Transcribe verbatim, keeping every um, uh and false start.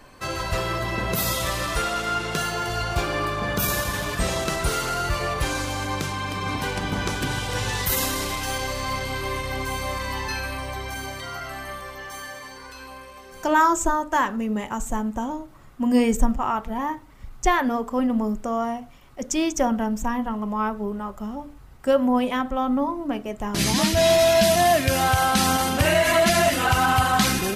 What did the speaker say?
Kalau sao tại mình mày ở sam tao, một người xăm phở ra, cha nó khôi nó mừng tôi, chỉ chọn làm sai rằng là mọi vụ nó có, cứ môi áp lo nón mày cái tao đó.